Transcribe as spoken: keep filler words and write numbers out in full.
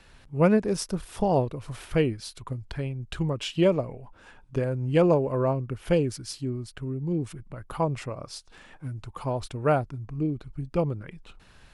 When it is the fault of a face to contain too much yellow, then yellow around the face is used to remove it by contrast and to cause the red and blue to predominate.